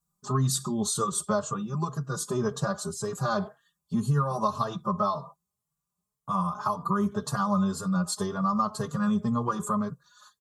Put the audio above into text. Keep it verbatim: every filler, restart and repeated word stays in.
three schools so special. You look at the state of Texas, they've had, you hear all the hype about uh, how great the talent is in that state, and I'm not taking anything away from it.